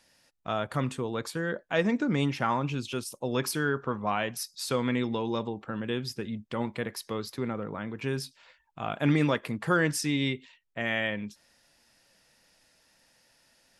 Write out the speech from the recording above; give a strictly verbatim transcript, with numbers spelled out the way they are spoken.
uh, come to Elixir. I think the main challenge is just Elixir provides so many low-level primitives that you don't get exposed to in other languages. Uh, and I mean like concurrency and